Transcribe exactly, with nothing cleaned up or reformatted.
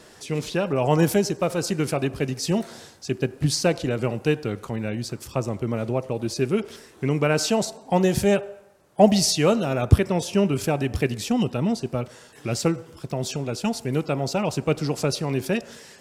Fiable. Alors en effet, c'est pas facile de faire des prédictions. C'est peut-être plus ça qu'il avait en tête quand il a eu cette phrase un peu maladroite lors de ses vœux. Et donc bah, la science, en effet, ambitionne, a la prétention de faire des prédictions, notamment. C'est pas la seule prétention de la science, mais notamment ça. Alors c'est pas toujours facile en effet.